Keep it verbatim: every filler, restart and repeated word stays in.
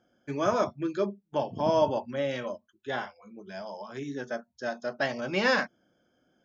ถึงว่าแบบมึงก็บอกพ่อบอกแม่บอกทุกอย่างไว้หมดแล้วว่าเฮ้ยจะจะจะจะแต่งแล้วเนี่ย